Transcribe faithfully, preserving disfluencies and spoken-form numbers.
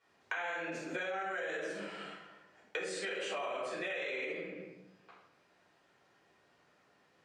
And then I read a scripture today